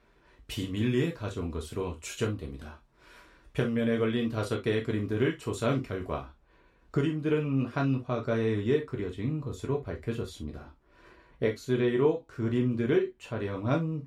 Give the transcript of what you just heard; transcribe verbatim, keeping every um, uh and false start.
비밀리에 가져온 것으로 추정됩니다. 평면에 걸린 다섯 개의 그림들을 조사한 결과 그림들은 한 화가에 의해 그려진 것으로 밝혀졌습니다. 엑스레이로 그림들을 촬영한